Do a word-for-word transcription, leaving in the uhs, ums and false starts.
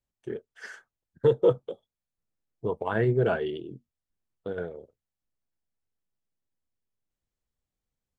て。まあ倍ぐらい、うん。